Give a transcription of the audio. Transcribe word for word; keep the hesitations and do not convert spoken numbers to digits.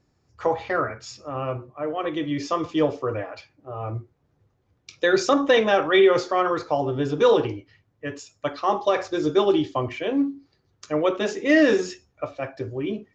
coherence. Um, I want to give you some feel for that. Um, there's something that radio astronomers call the visibility. It's the complex visibility function. And what this is, effectively,